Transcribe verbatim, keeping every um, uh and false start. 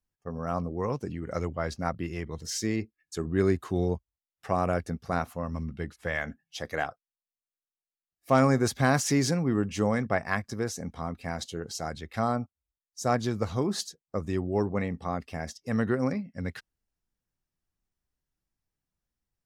from around the world that you would otherwise not be able to see. It's a really cool product and platform. I'm a big fan. Check it out. Finally, this past season, we were joined by activist and podcaster Saajid Khan. Saajid is the host of the award-winning podcast Immigrantly and the